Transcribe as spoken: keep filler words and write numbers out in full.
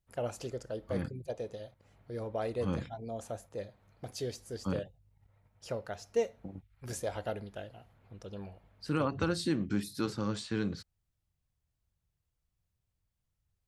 ガラス器具とかいっぱい組み立てて、溶媒入れてはい。反応させて、まあ、抽出しはい。て評価して物性測るみたいな、本当にもう。それは新しい物質を探してるんですか？